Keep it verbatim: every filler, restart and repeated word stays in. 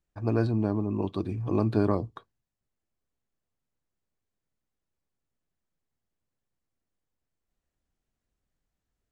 احنا لازم نعمل النقطة دي، ولا انت ايه رأيك؟